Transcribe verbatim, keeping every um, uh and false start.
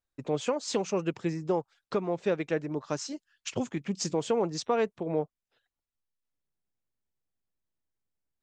tensions. Si on change de président, comme on fait avec la démocratie, je trouve que toutes ces tensions vont disparaître pour moi.